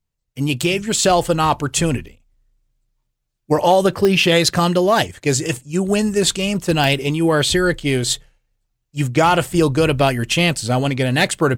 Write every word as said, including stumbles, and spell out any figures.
and you gave yourself an opportunity where all the cliches come to life. Because if you win this game tonight and you are Syracuse, you've got to feel good about your chances. I want to get an expert